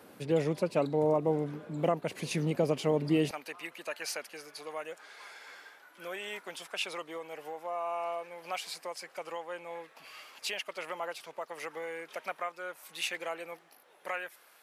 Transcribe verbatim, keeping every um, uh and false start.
źle rzucać, albo, albo bramkarz przeciwnika zaczął odbijać nam te piłki, takie setki zdecydowanie. No i końcówka się zrobiła nerwowa. No, w naszej sytuacji kadrowej no, ciężko też wymagać od chłopaków, żeby tak naprawdę dzisiaj grali no, prawie